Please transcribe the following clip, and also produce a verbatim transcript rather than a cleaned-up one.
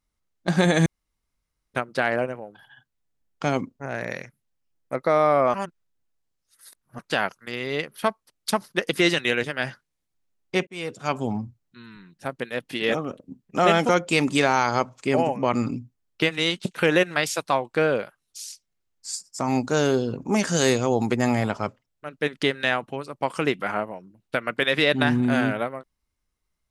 ทำใจแล้วนะผมครับใช่แล้วก็นอกจากนี้ชอบชอบ เอฟ พี เอส อสอย่างเดียวเลยใช่ไหม เอ พี เอส ครับผมอืมถ้าเป็น เอฟ พี เอส นอกนอกนั้นเล่นพวกก็เกมกีฬาครับเกมโอ้ฟุตบอลเกมนี้เคยเล่นไหมสตอ l เกอร์ ซองเกอร์ไม่เคยครับผมเป็นยังไงล่ะครับมันเป็นเกมแนว post apocalypse อะครับผมแต่มันเป็น เอฟ พี เอส นะอืมเออแล้วมัน